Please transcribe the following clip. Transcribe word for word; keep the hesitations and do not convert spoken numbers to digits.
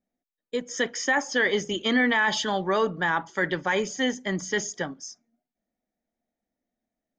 Its successor is the International Roadmap for Devices and Systems.